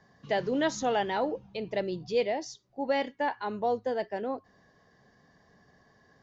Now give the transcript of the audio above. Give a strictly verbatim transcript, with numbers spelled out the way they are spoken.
D'una sola nau, entre mitgeres, coberta amb volta de canó.